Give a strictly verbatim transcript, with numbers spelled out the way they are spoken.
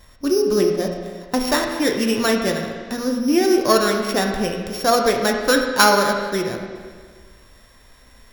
Would you believe it? I sat here eating my dinner and was nearly ordering champagne to celebrate my first hour of freedom.